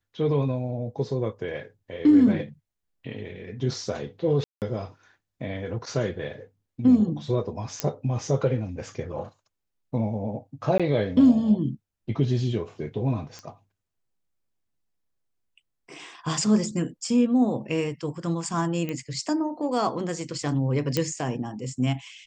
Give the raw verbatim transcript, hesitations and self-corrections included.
ちょうどあの子育て、えーう上が、ん。えーじゅっさいと下が、えーろくさいで、うもう子ん。育て真っさ真っ盛りなんですけど、その海外うんうのん。育児事情ってどうなんですか？あ、そうですね。うちも、えっと、子供さんにんいるんですけど、下の子が同じ年、あの、やっぱじゅっさいなんですね。